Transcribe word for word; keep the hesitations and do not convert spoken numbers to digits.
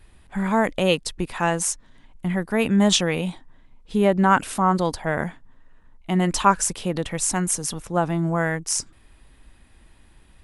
Her heart ached because, in her great misery, he had not fondled her and intoxicated her senses with loving words.